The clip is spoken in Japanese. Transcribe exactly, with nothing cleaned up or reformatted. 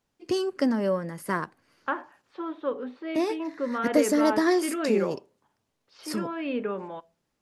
ピンクのようなさ、あ、そうそう、薄いね、ピンクもあれ私あれば、大好白い色。き。そう。白い色も